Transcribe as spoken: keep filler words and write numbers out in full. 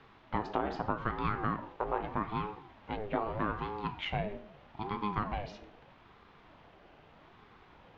Tell stories about funny Ahmad, about Ibrahim, and your loving young Shay in the database.